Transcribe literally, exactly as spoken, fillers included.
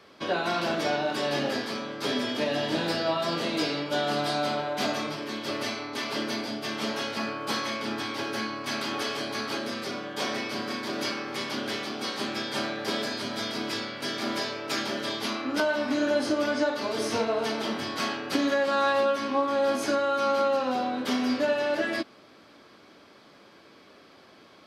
따라가는 그대는 어디나 난 그대 손을 잡고서 그대 나의 얼굴 보면서